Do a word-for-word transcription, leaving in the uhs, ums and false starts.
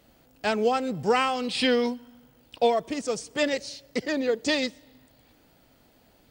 and one brown shoe or a piece of spinach in your teeth,